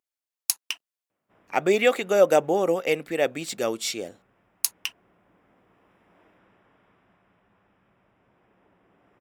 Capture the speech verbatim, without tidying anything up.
Abiriyo kigoyo gaboro en piero abich gauchiel.